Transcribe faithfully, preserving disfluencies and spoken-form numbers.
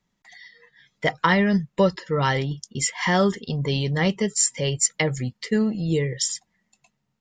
The Iron Butt Rally is held in the United States every two years.